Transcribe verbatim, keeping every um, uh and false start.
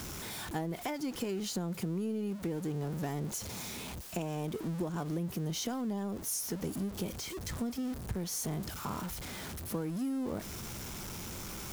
an educational community building event, and we'll have a link in the show notes so that you get twenty percent off for you or